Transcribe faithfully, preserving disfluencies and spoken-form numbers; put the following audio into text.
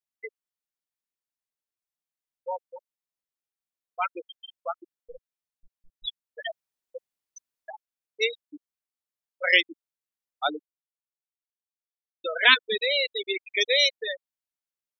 Revedete, vi credete